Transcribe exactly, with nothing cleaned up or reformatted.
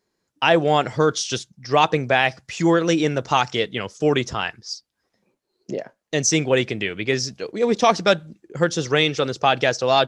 I want Hurts just dropping back purely in the pocket, you know, forty times. Yeah. And seeing what he can do, because you know, we've talked about Hurts's range on this podcast a lot.